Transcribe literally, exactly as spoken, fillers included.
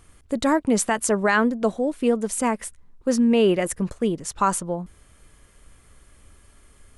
The darkness that surrounded the whole field of sex was made as complete as possible.